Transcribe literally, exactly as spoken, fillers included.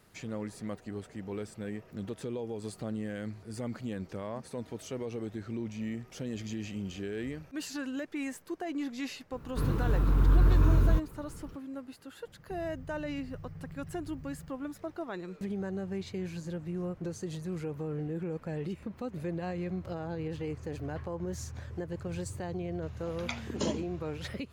Na ulicy Matki Boskiej Bolesnej docelowo zostanie zamknięta. Stąd potrzeba, żeby tych ludzi przenieść gdzieś indziej. Myślę, że lepiej jest tutaj niż gdzieś po prostu daleko. Aczkolwiek moim zdaniem starostwo powinno być troszeczkę dalej od takiego centrum, bo jest problem z parkowaniem. W Limanowej się już zrobiło dosyć dużo wolnych lokali pod wynajem, a jeżeli ktoś ma pomysł na wykorzystanie, no to daj im Boże.